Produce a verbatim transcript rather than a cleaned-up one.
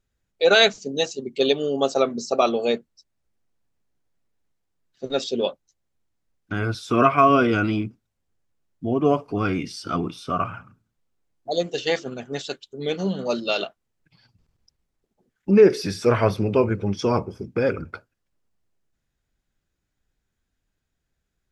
ايه رأيك في الناس اللي بيتكلموا مثلا بالسبع لغات في نفس الوقت؟ آه، الصراحة يعني موضوع كويس أوي الصراحة. هل انت شايف انك نفسك تكون منهم ولا لا؟ نفسي الصراحة، بس الموضوع بيكون صعب، خد بالك.